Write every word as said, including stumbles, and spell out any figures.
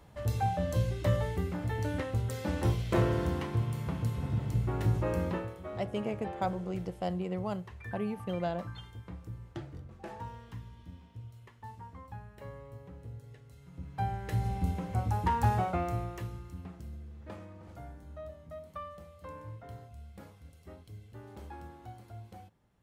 I think I could probably defend either one. How do you feel about it?